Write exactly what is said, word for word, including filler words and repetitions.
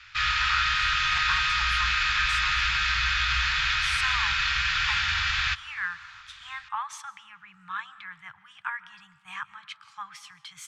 Yet I kept finding myself there. So, a new year can also be a reminder that we are getting that much closer to